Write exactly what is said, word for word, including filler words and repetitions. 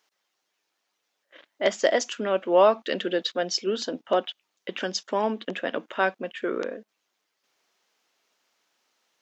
As the astronaut walked into the translucent pot, it transformed into an opaque material.